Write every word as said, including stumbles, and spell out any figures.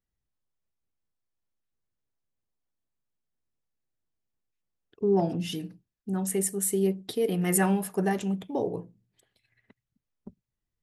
Longe. Não sei se você ia querer, mas é uma faculdade muito boa.